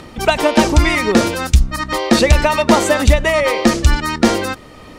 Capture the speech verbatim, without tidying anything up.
E pra cantar comigo, chega cá meu parceiro G D.